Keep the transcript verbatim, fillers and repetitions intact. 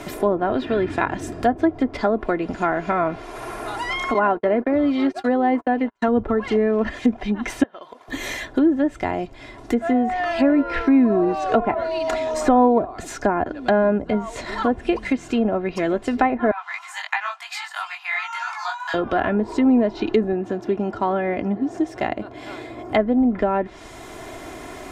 Whoa, that was really fast. That's like the teleporting car, huh? Wow, did I barely just realize that it teleports you? I think so. Who's this guy? This is Harry Cruz. Okay, so Scott, um, is let's get Christine over here. Let's invite her over because I don't think she's over here. I didn't look though, but I'm assuming that she isn't since we can call her. And who's this guy? Evan God.